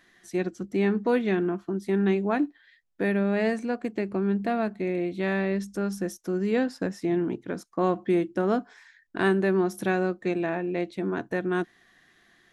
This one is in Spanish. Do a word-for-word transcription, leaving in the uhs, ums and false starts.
cierto tiempo ya no funciona igual, pero es lo que te comentaba, que ya estos estudios, así en microscopio y todo, han demostrado que la leche materna